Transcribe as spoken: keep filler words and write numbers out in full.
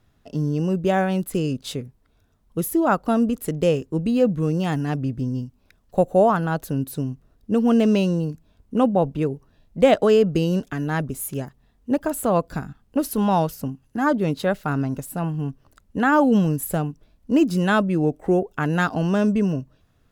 nyimu biara nte echi. Osi wakwan bi te dɛ obi ye bronyi ana bibini. Kokoo ana tuntum. Ne ho ne menyi. No bobio. Dɛ oye bein ana besia. Ne kasa oka. No suma osum. Na adwenkyerɛ fa amangesam ho. Na awumunsam. Ne gyinabi wɔ kuro ana ɔman bi mu.